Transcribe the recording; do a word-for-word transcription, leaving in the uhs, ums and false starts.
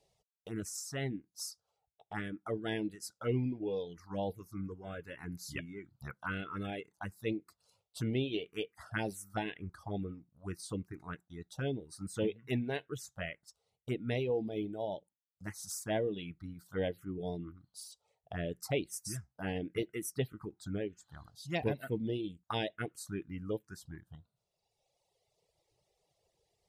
in a sense, um, around its own world rather than the wider M C U. Yep. Yep. Uh, and I, I think, to me, it, it has that in common with something like the Eternals. And so, mm-hmm. in that respect, it may or may not necessarily be for everyone's uh, tastes. Yeah. Um, it, it's difficult to know, to be honest. Yeah, but and, for me, I absolutely love this movie.